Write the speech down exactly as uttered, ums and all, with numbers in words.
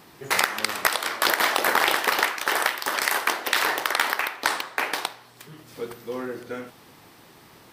What the Lord has done